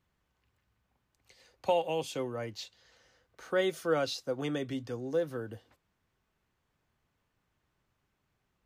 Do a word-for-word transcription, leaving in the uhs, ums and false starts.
Paul also writes, "Pray for us that we may be delivered